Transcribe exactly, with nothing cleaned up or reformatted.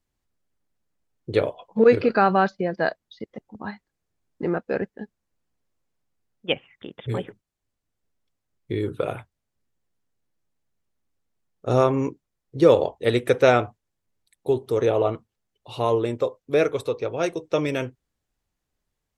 Joo, kyllä. Huikkikaa vaan sieltä sitten, kun vaihtaa. Niin mä pyöritän. Jes, kiitos. Moi. Hy- Hyvä. Um, joo, eli tämä kulttuurialan hallinto, verkostot ja vaikuttaminen.